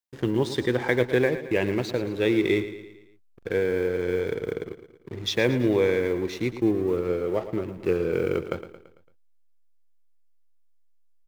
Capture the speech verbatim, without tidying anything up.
في النص كده حاجة طلعت، يعني مثلا زي ايه، آه هشام و- وشيكو و- واحمد آه، فهمي.